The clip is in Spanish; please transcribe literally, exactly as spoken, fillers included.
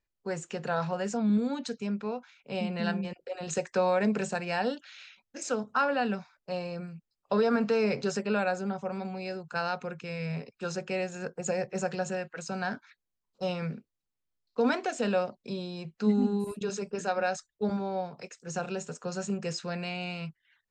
pues que trabajó de eso mucho tiempo en el Ujú. ambiente, en el sector empresarial, eso, háblalo. Em, obviamente yo sé que lo harás de una forma muy educada porque yo sé que eres esa, esa clase de persona. em, Coméntaselo y tú, yo Sí. sé que sabrás cómo expresarle estas cosas sin que suene